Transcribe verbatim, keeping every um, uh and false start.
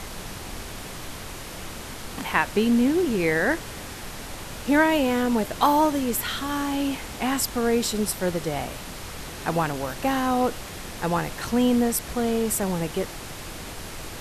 Happy New Year! Here I am with all these high aspirations for the day. I want to work out, I want to clean this place, I want to get